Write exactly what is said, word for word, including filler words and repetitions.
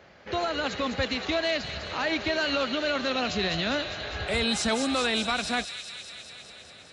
Todas las competiciones, ahí quedan los números del brasileño, ¿eh? El segundo del Barça.